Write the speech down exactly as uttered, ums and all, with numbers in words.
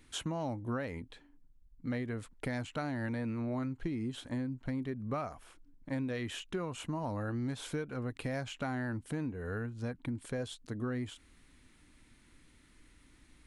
small grate made of cast iron in one piece and painted buff, and a still smaller misfit of a cast iron fender that confessed the grace